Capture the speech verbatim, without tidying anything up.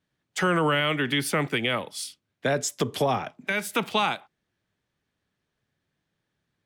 turn around or do something else. That's the plot. That's the plot.